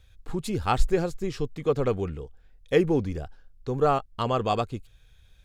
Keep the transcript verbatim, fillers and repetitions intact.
ফুচি হাসতে হাসতেই সত্যি কথাটা বলল, এই বৌদিরা, তোমরা আমার বাবাকে